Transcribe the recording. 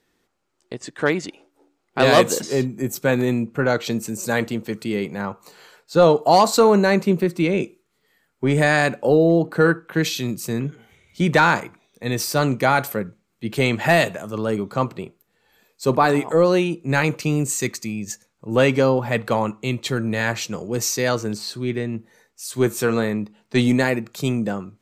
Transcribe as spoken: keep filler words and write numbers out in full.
It's crazy. I yeah, love it's, this. It, it's been in production since nineteen fifty-eight now. So also in nineteen fifty-eight, we had old Kirk Christensen. He died, and his son Godfred became head of the Lego company. So by the wow. early nineteen sixties, Lego had gone international with sales in Sweden, Switzerland, the United Kingdom,